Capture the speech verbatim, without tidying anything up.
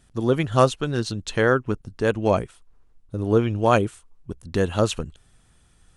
The living husband is interred with the dead wife, and the living wife with the dead husband.